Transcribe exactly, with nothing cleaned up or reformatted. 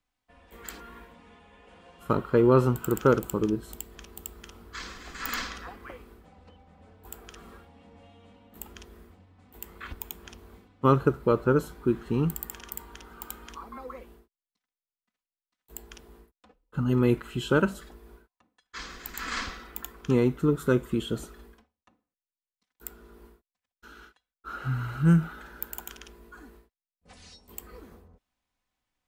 Fuck, I wasn't prepared for this. Small headquarters, quickly. Can I make fishers? Yeah, it looks like fishes.